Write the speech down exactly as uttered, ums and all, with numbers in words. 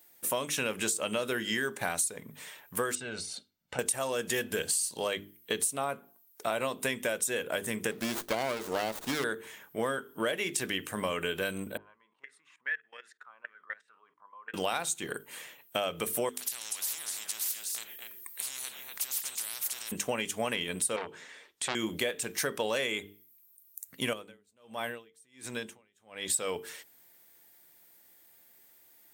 function of just another year passing versus Patella did this. Like, it's not, I don't think that's it. I think that these guys last year weren't ready to be promoted. And, and I mean, Casey Schmidt was kind of aggressively promoted last year uh, before Patella was here. He just, just, he had just been drafted in twenty twenty. And so to get to triple A, you know, there was no minor league season in twenty twenty. So